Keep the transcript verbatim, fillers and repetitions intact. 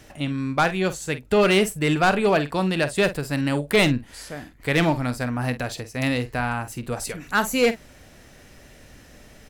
en varios sectores del barrio Balcón de la ciudad, esto es en Neuquén. Sí. Queremos conocer más detalles, ¿eh? de esta situación. Así es.